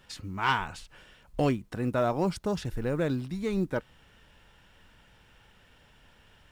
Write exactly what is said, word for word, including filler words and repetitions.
Es más, hoy, treinta de agosto, se celebra el Día Internacional